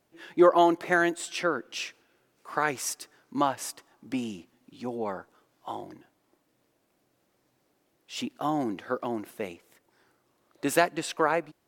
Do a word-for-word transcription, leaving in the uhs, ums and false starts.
your own parents' church. Christ must be your own. She owned her own faith. Does that describe you?